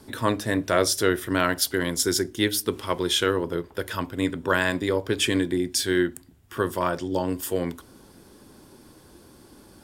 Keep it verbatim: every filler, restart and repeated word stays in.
content does do from our experience is it gives the publisher or the, the company, the brand, the opportunity to provide long-form